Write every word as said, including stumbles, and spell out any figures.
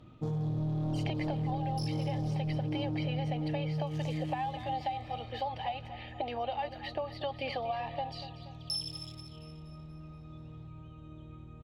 Stikstofmonoxide en stikstofdioxide zijn twee stoffen die gevaarlijk kunnen zijn voor de gezondheid en die worden uitgestoten door dieselwagens.